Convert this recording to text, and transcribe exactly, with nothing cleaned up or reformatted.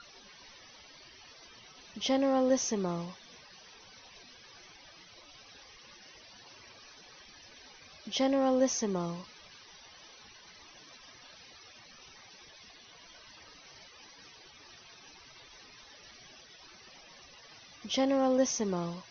generalissimo, generalissimo, generalissimo,